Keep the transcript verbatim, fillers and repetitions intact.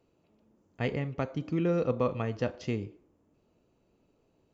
I Am particular about My Japchae